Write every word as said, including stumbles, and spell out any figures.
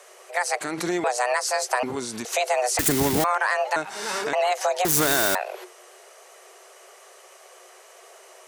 Gaza country was an assist and was defeated in the Second World War, and, uh, and they forgive uh,